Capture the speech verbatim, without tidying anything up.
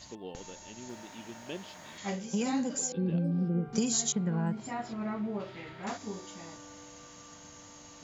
the law that anyone that even mentions Яндекс две тысячи двадцать. работает, да, получается?